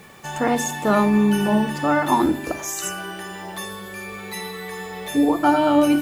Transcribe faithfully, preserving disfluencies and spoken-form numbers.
Press the motor on plus. Wow,